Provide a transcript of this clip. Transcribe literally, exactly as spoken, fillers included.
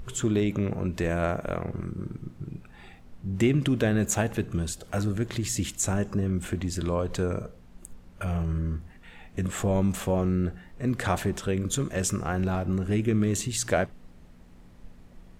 zu legen und der ähm, dem du deine Zeit widmest, also wirklich sich Zeit nehmen für diese Leute ähm, in Form von einen Kaffee trinken, zum Essen einladen, regelmäßig Skype